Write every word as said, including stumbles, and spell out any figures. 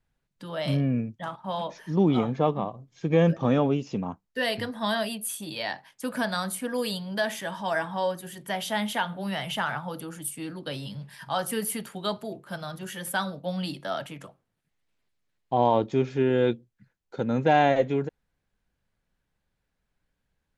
对，嗯，然后。露营烧烤是跟朋友一起吗？对，跟朋友一起，就可能去露营的时候，然后就是在山上、公园上，然后就是去露个营，哦，就去徒个步，可能就是三五公里的这种。哦，就是可能在就是